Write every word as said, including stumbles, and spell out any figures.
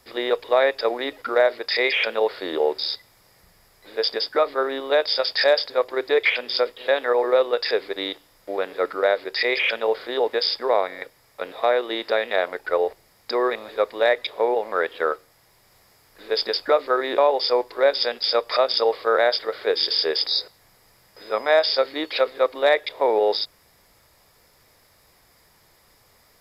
The applied to weak gravitational fields. This discovery lets us test the predictions of general relativity when the gravitational field is strong and highly dynamical during the black hole merger. This discovery also presents a puzzle for astrophysicists. The mass of each of the black holes